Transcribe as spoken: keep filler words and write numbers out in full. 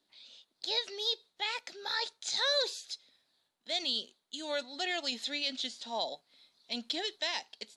Give me back my toast! Vinny, you are literally three inches tall. And give it back. It's